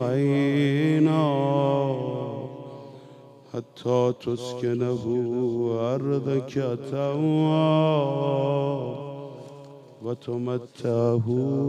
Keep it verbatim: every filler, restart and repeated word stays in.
عينا حتى تسكنه أرضك طوعا وتمتعه